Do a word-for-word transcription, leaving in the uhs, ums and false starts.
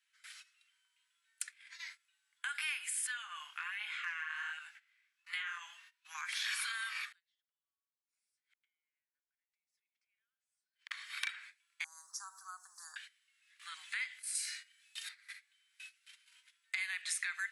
Okay, so I have now washed some. And chopped them up into little bits. And I've discovered